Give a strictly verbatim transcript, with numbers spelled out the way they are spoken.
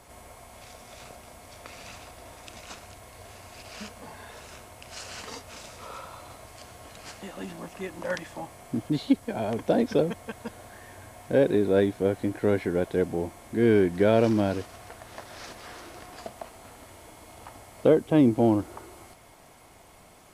At least worth getting dirty for. Yeah, I think so. That is a fucking crusher right there, boy. Good God Almighty. thirteen pointer.